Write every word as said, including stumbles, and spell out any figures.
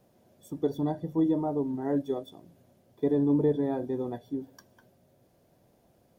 Su personaje fue llamado Merle Johnson, que era el nombre real de Donahue.